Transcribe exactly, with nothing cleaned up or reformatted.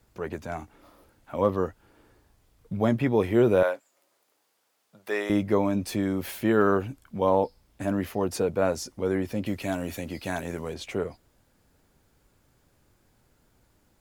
break it down. However, when people hear that, they go into fear. Well, Henry Ford said it best, whether you think you can or you think you can't, either way is true.